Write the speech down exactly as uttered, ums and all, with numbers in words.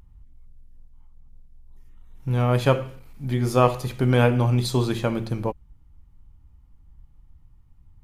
Ja, ich habe, wie gesagt, ich bin mir halt noch nicht so sicher mit dem Bau.